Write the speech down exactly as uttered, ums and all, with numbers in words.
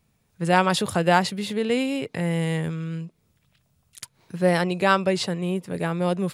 וזה היה משהו חדש בשבילי, ואני גם ביישנית וגם מאוד